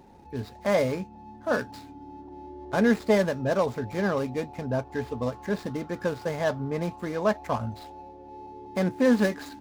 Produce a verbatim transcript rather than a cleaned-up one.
is A, hertz. Understand that metals are generally good conductors of electricity because they have many free electrons. In physics,